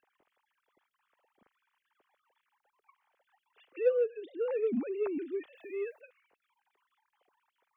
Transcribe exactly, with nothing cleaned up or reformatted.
Сделай славе моей света.